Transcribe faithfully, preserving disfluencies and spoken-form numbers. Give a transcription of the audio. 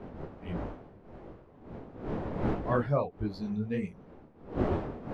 Amen. Our help is in the name